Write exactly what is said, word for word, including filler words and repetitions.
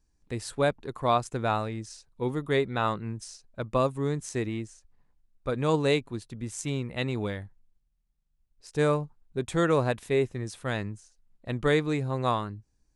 They swept across the valleys, over great mountains, above ruined cities, but no lake was to be seen anywhere. Still, the turtle had faith in his friends, and bravely hung on.